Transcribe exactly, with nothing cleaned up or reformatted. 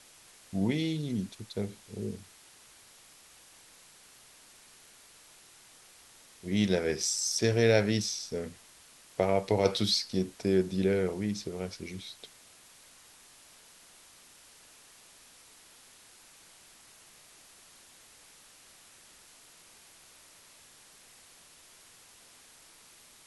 Oui, tout à fait. Oui, il avait serré la vis euh, par rapport à tout ce qui était dealer. Oui, c'est vrai, c'est juste.